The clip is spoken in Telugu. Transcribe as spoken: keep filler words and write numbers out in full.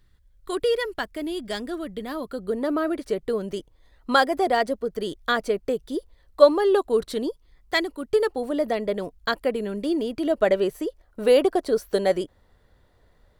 కుటీరం పక్కనే గంగ ఒడ్డున ఒక గున్నమామిడి చెట్టు ఉంది. మగధ రాజపుత్రి ఆ చెట్టెక్కి కొమ్మల్లో కూర్చుని తన కుట్టిన పువ్వులదండను అక్కడి నుండి నీటిలో పడవేసి వేడుక చూస్తున్నది.